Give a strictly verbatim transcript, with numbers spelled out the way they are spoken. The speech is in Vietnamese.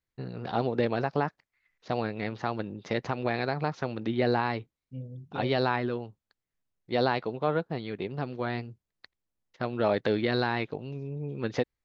ở một đêm ở Đắk Lắk, xong rồi ngày hôm sau mình sẽ tham quan ở Đắk Lắk, xong mình đi Gia Lai, Ừ, ở ok. Gia Lai luôn. Gia Lai cũng có rất là nhiều điểm tham quan, xong rồi từ Gia Lai cũng mình sẽ